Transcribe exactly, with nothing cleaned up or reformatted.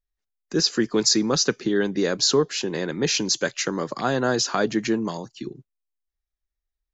This frequency must appear in the absorption and emission spectrum of ionized hydrogen molecule.